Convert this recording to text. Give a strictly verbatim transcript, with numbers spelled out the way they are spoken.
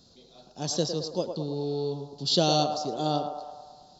Ask yourself squat to push up, sit up.